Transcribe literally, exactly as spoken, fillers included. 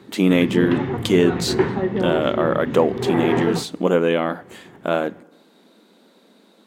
teenager kids, uh, or adult teenagers, whatever they are, uh,